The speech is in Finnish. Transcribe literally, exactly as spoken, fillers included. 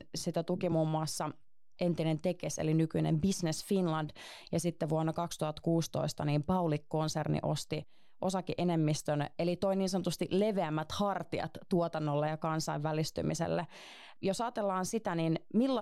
sitä tuki muun muassa entinen Tekes eli nykyinen Business Finland ja sitten vuonna kaksituhattakuusitoista niin Paulig-konserni osti osake-enemmistön, eli toi niin sanotusti leveämmät hartiat tuotannolle ja kansainvälistymiselle. Jos ajatellaan sitä, niin milla,